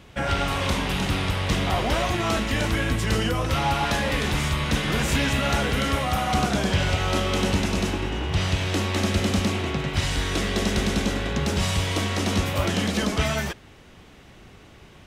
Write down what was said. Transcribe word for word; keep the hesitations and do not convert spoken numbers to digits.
I will not give in to your lies. This is not who I am. Oh, you can burn